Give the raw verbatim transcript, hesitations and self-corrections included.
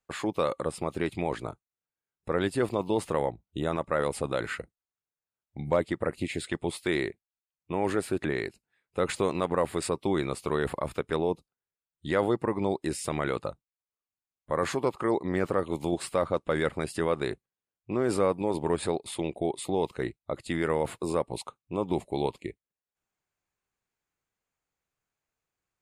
Маршрута рассмотреть можно. Пролетев над островом, я направился дальше. Баки практически пустые, но уже светлеет, так что, набрав высоту и настроив автопилот, я выпрыгнул из самолета. Парашют открыл метрах в двухстах от поверхности воды, но и заодно сбросил сумку с лодкой, активировав запуск, надувку лодки.